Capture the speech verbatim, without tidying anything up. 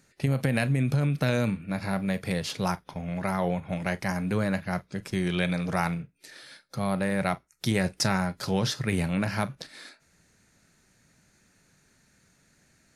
ที่มาเป็นแอดมินเพิ่มเติมนะครับในเพจหลักของเราของรายการด้วยนะครับก็คือ Learn and Run ก็ได้รับเกียรติจากโค้ชเหรียงนะครับ